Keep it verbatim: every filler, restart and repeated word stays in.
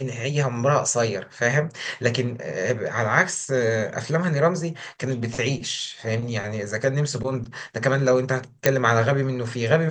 ان هي عمرها قصير، فاهم؟ لكن آه، على عكس آه، افلام هاني رمزي كانت بتعيش، فاهمني؟ يعني اذا كان نمس بوند ده، كمان لو انت هتتكلم على غبي منه فيه، غبي